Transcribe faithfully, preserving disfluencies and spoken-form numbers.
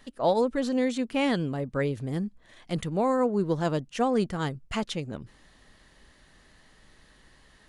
Take all the prisoners you can, my brave men, and tomorrow we will have a jolly time patching them."